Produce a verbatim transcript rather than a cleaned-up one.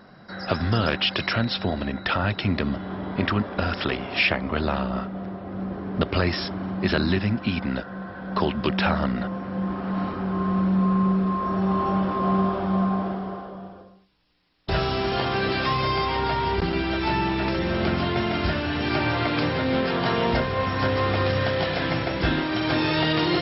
have merged to transform an entire kingdom into an earthly Shangri-La. The place is a living Eden called Bhutan.